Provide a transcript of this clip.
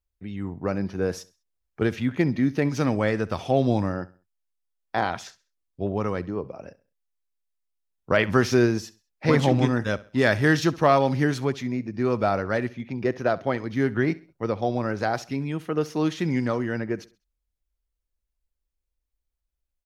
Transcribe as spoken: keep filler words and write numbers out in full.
you run into this, but if you can do things in a way that the homeowner asks, well, what do I do about it? Right? Versus, hey, Once homeowner, get, yeah, here's your problem. Here's what you need to do about it, right? If you can get to that point, would you agree? Where the homeowner is asking you for the solution, you know you're in a good spot.